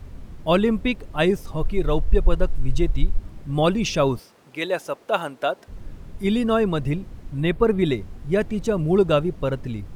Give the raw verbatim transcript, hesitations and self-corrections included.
Olympic ice hockey रौप्यपदक विजेती Molly शाउस गेल्या सप्ताहांतात इलिनॉयमधील Naperville या तिच्या मूळ गावी परतली.